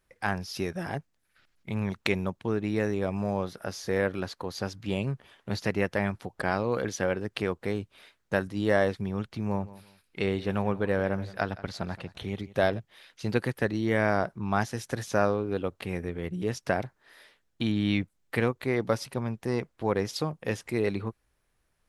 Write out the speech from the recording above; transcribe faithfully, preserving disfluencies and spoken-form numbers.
ansiedad en el que no podría, digamos, hacer las cosas bien, no estaría tan enfocado el saber de que, ok, tal día es mi último, eh, ya no volveré a ver a, mis- a las personas que quiero y tal. Siento que estaría más estresado de lo que debería estar y creo que básicamente por eso es que elijo